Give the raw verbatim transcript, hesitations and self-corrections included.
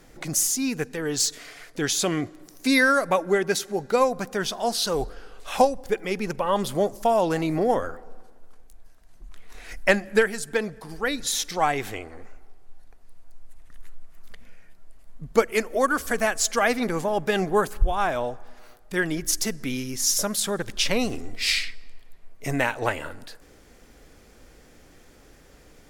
You can see that there is there's some fear about where this will go, but there's also hope that maybe the bombs won't fall anymore. And there has been great striving. But in order for that striving to have all been worthwhile, there needs to be some sort of a change in that land.